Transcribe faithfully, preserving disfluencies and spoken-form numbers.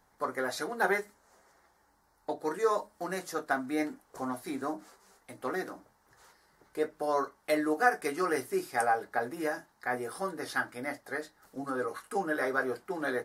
porque la segunda vez ocurrió un hecho también conocido en Toledo, que por el lugar que yo les dije a la alcaldía, Callejón de San Ginestres, uno de los túneles, hay varios túneles